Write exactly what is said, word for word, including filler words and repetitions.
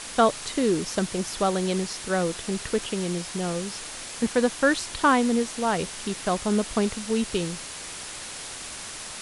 felt, too, something swelling in his throat and twitching in his nose, and for the first time in his life he felt on the point of weeping.